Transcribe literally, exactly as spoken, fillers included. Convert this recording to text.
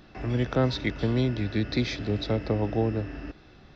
американские комедии две тысячи двадцатого года